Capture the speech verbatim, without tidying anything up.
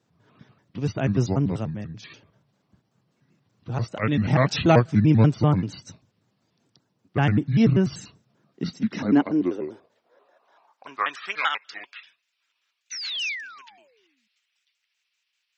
Du bist ein besonderer Mensch. Du hast einen Herzschlag wie niemand sonst. Deine Iris ist wie keine andere. Und dein Fingerabdruck